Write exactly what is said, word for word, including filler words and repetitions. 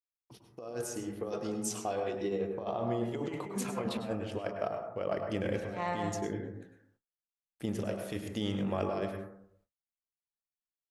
thirty throughout the entire year. But I mean, it would be cool to have a challenge like that, where like, you know, if I've been Yeah. to been to like fifteen in my life,